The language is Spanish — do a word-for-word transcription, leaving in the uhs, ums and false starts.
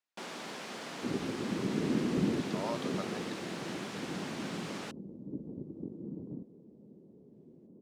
No, totalmente.